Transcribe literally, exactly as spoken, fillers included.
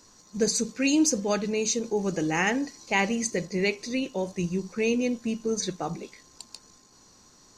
The supreme subordination over the land carries the Directory of the Ukrainian People's Republic.